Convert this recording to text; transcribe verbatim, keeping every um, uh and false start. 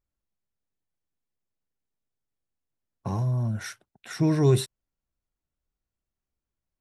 哦，叔叔叔